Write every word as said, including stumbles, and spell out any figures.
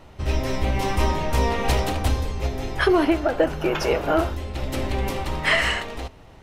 हमारी मदद कीजिए माँ।